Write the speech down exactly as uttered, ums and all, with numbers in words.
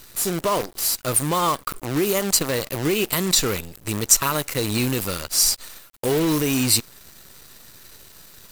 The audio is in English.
nuts and bolts of Mark re-enter, re-entering the Metallica universe all these